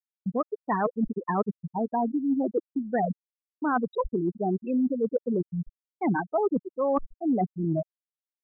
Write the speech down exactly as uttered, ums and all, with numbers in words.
Got the cow into the outer stall by giving her bits of bread, while the chocolies went in to look at the litter. Then I bolted the door and left them there.